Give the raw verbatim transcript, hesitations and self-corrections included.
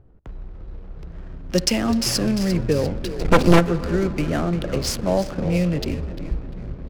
The town soon rebuilt, but never grew beyond a small community.